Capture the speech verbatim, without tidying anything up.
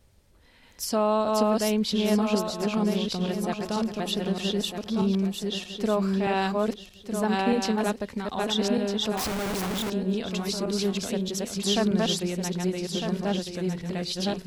Co, co wydaje mi się, że może być taką tą receptą, to przede wszystkim trochę zamknięcie klapek na oczy, klasowanie z linii, oczywiście dużo research jest potrzebny, żeby jednak wiedzieć, że wydarzyć pewnych treści.